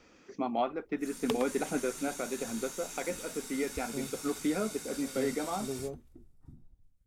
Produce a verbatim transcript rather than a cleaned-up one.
اسمها معادله بتدرس المواد اللي احنا درسناها في اعدادي هندسه، حاجات اساسيات يعني بيمتحنوك فيها بتقدم في اي جامعه. بالظبط.